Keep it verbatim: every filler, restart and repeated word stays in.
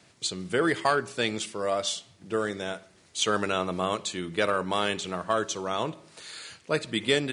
some very hard things for us during that Sermon on the Mount to get our minds and our hearts around. I'd like to begin